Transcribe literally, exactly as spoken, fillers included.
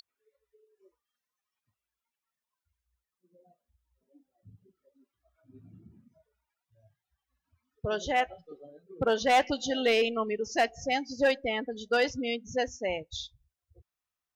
Projeto, projeto de lei número setecentos e oitenta, de dois mil e dezessete.